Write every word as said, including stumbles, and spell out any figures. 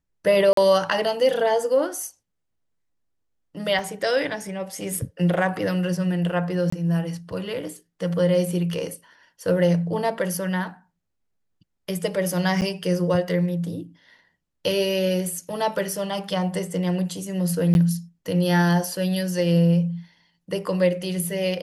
Pero a grandes rasgos, mira, si te doy una sinopsis rápida, un resumen rápido sin dar spoilers, te podría decir que es sobre una persona, este personaje que es Walter Mitty, es una persona que antes tenía muchísimos sueños, tenía sueños de, de convertirse